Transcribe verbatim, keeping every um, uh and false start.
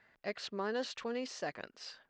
x minus twenty seconds.